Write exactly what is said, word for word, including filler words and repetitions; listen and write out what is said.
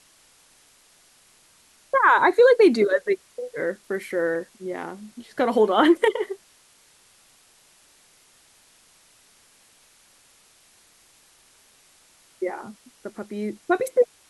Yeah, I feel like they do as they get older, for sure. Yeah, you just gotta hold on. Yeah, the puppy puppy